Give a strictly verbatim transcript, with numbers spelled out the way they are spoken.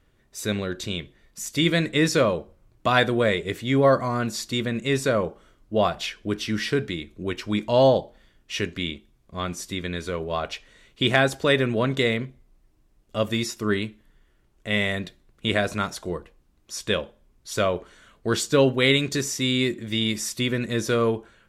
Similar team. Steven Izzo. By the way, if you are on Steven Izzo watch, which you should be, which we all should be on Steven Izzo watch, he has played in one game of these three, and he has not scored still. So we're still waiting to see the Steven Izzo